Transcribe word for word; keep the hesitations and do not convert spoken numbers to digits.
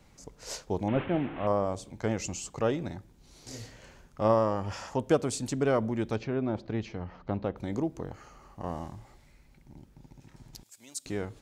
Вот, но начнем, конечно, с Украины. Вот пятого сентября будет очередная встреча контактной группы в Минске.